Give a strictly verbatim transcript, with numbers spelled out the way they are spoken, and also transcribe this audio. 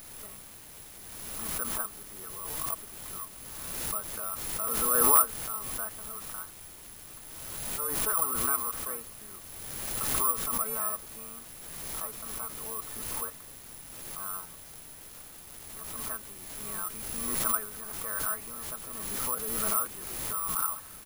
game. I mean, sometimes it'd be a little uppity to him, but uh, that was the way it was um, back in those times. So he certainly was never afraid to throw somebody out of the game, probably sometimes a little too quick. Um, you know, sometimes he, you know, he, he knew somebody was going to start arguing something, and before they even argued, he'd throw them out.